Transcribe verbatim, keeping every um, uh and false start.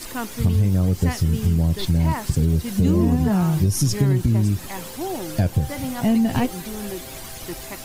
Company come hang out with us and, and watch now. So with to do the this is going to be epic. And I.